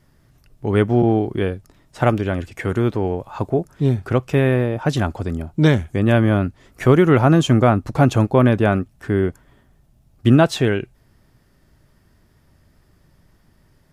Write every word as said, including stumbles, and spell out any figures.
뭐 외부의 사람들이랑 이렇게 교류도 하고 예. 그렇게 하진 않거든요. 네. 왜냐하면 교류를 하는 순간 북한 정권에 대한 그 민낯을